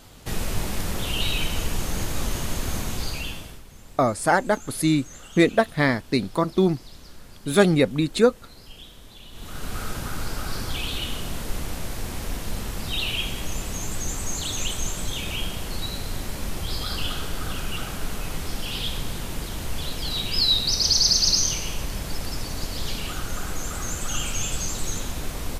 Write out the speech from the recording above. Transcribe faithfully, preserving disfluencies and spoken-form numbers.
Ở xã Đắc Bờ Si, huyện Đắc Hà, tỉnh Kon Tum, doanh nghiệp đi trước